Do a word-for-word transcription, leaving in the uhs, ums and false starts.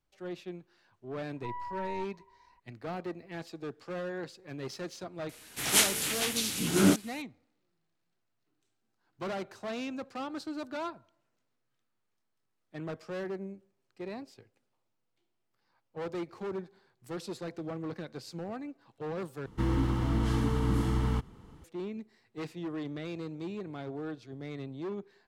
frustration when they prayed and God didn't answer their prayers, and they said something like, but I prayed in Jesus' name. But I claim the promises of God. And my prayer didn't get answered. Or they quoted verses like the one we're looking at this morning, or verse fifteen, if you remain in me and my words remain in you,